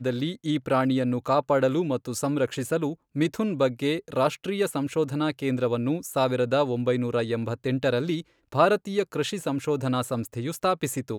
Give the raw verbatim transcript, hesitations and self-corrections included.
ದಲ್ಲಿ ಈ ಪ್ರಾಣಿಯನ್ನು ಕಾಪಾಡಲು ಮತ್ತು ಸಂರಕ್ಷಿಸಲು ಮಿಥುನ್ ಬಗ್ಗೆ ರಾಷ್ಟ್ರೀಯ ಸಂಶೋಧನಾ ಕೇಂದ್ರವನ್ನು ಸಾವಿರದ ಒಂಬೈನೂರ ಎಂಬತ್ತೆಂಟರಲ್ಲಿ ಭಾರತೀಯ ಕೃಷಿ ಸಂಶೋಧನಾ ಸಂಸ್ಥೆಯು ಸ್ಥಾಪಿಸಿತು.